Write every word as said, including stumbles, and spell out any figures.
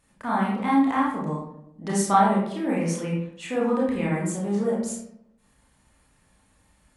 kind and affable, despite a curiously shriveled appearance of his lips.